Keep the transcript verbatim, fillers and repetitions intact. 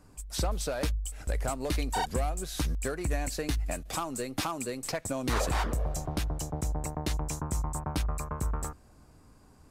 Some say they come looking for drugs, dirty dancing, and pounding, pounding techno music.